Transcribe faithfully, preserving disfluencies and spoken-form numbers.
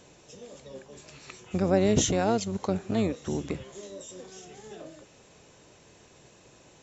говорящая азбука на ютубе